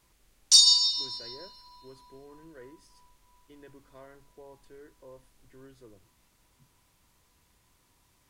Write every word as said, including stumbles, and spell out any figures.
Moussaieff was born and raised in the Bukharan quarter of Jerusalem.